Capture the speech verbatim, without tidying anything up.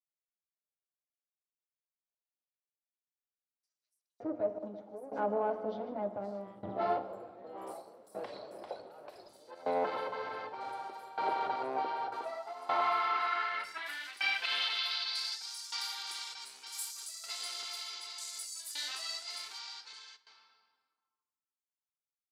Tú pesničku a volá sa Žehnaj, Pane.